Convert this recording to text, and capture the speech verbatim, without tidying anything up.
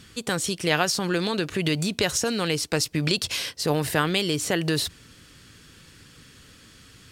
ainsi que les rassemblements de plus de dix personnes dans l'espace public seront fermés. Les salles de sport